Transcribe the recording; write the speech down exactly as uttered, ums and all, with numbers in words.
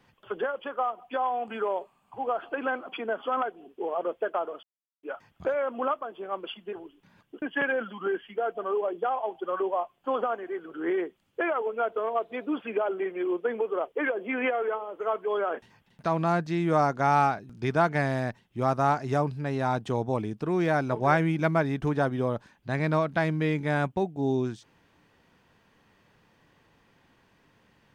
စကြအဖြစ်ကပြောင်းပြီးတော့ခုက state line အဖြစ်နဲ့ဆွမ်းလိုက်ပြီဟိုတော့တက်ကတော့ပြအဲမူလပိုင်ရှင်ကမရှိသေးဘူးစစ်ဆေးတဲ့လူတွေစီကကျွန်တော်တို့ကရောက်အောင်ကျွန်တော်တို့ကစူးစမ်းနေတဲ့လူတွေအဲ့ဒါကိုညကျွန်တော်ကပြည်သူစီကလေမျိုးသိမ့်ဖို့ဆိုတာအဲ့ဒါကြီးရရစကားပြောရတယ်တောင်နာကြီးရွာကဒေသခံရွာသားအယောက်နှစ်ရာကျော်ပေါ့လေသူတို့ရလဝိုင်းပြီးလက်မှတ်ရေးထိုးကြပြီးတော့နိုင်ငံတော်အတိုင်ပင်ခံပုဂ္ဂိုလ်